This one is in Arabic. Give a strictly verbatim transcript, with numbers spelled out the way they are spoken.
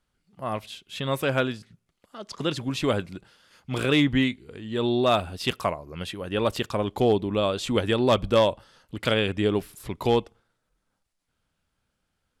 ما عرفتش شي نصيحه اللي تقدر تقول شي واحد مغربي يلاه تيقرا زعما شي واحد يلاه تيقرا الكود ولا شي واحد يلاه بدا الكارير ديالو في الكود